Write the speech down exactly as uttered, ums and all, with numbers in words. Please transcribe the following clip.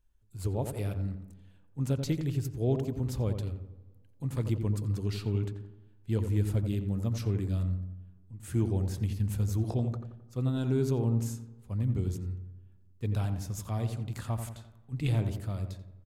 So auf Erden. Unser tägliches Brot gib uns heute und vergib uns unsere Schuld, wie auch wir vergeben unseren Schuldigern. Und führe uns nicht in Versuchung, sondern erlöse uns von dem Bösen. Denn dein ist das Reich und die Kraft und die Herrlichkeit